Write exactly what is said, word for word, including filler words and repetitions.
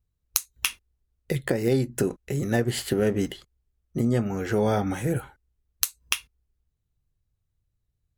Eka yaitu eine abaishiki babiri n'enyamwonga ow'aha muheru.